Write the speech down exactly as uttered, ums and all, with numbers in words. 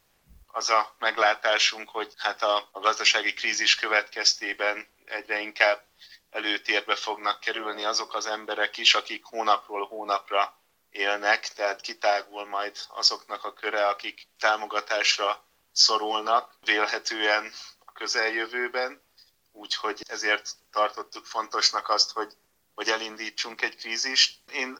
az a meglátásunk, hogy hát a, a gazdasági krízis következtében egyre inkább előtérbe fognak kerülni azok az emberek is, akik hónapról hónapra élnek, tehát kitágul majd azoknak a köre, akik támogatásra szorulnak, vélhetően a közeljövőben. Úgyhogy ezért tartottuk fontosnak azt, hogy, hogy elindítsunk egy krízist. Én